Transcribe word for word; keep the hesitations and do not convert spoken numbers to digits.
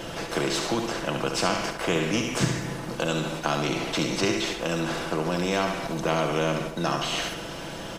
crescut, învățat, călit în anii cincizeci în România, dar n-aș